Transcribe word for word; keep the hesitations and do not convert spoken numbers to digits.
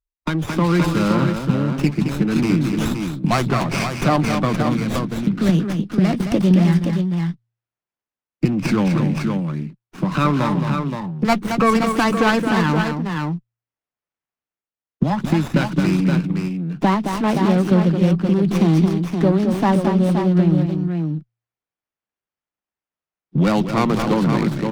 I'm sorry, sir. Tickets in a lead. My gosh, tell me about them. Great, let's get in there. Enjoy. Enjoy. For how long? How long? Let's go inside right now. What does that mean? That's right, Yogo, the big blue tent. Go inside the living room. Well, Thomas, don't